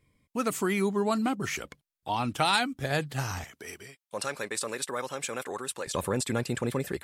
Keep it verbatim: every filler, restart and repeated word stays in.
with a free Uber One membership. On time, pad thai, baby. On time claim based on latest arrival time shown after order is placed. Offer ends two nineteen twenty twenty-three.